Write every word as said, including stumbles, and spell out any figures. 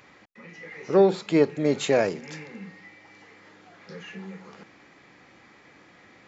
русские отмечают